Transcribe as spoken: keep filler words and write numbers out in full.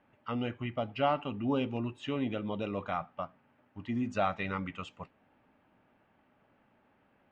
Hanno equipaggiato due evoluzioni del modello K, utilizzate in ambito sportivo.